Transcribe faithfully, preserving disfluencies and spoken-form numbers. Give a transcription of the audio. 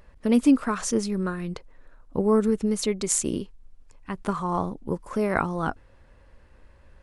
If anything crosses your mind, a word with Mister Deci at the hall will clear all up.